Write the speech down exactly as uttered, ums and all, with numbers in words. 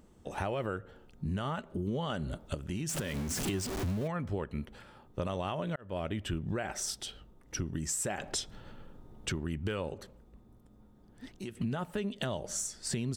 However, not one of these things is more important than allowing our body to rest, to reset, to rebuild. If nothing else seems